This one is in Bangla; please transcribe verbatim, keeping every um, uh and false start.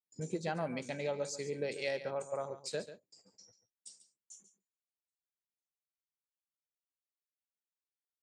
তুমি কি জানো মেকানিক্যাল বা সিভিলে এআই ব্যবহার করা হচ্ছে?